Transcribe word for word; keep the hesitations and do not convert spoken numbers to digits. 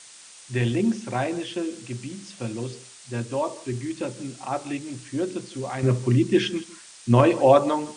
Der linksrheinische Gebietsverlust der dort begüterten Adligen führte zu einer politischen Neuordnung